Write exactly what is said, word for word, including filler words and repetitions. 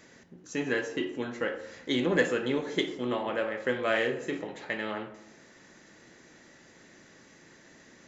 since there's headphones right, eh you know there's a new headphone hor that my friend buy say from China one